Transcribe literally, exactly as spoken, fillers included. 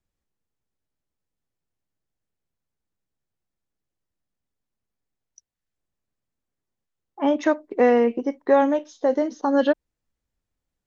En çok e, gidip görmek istediğim sanırım